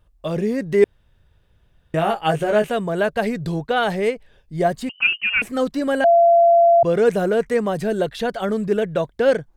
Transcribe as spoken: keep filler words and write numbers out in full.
अरे देवा! या आजाराचा मला काही धोका आहे याची कल्पनाच नव्हती मला. बरं झालं ते माझ्या लक्षात आणून दिलंत डॉक्टर.